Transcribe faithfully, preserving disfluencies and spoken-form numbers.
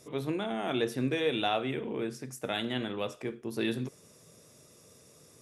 Pues una lesión de labio es extraña en el básquet. O sea, yo siento